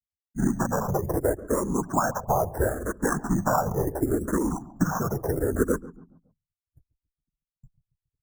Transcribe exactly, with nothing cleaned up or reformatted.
You've been listening to the Game of Life podcast with Nancy Valley, T N T. Be sure to tune into the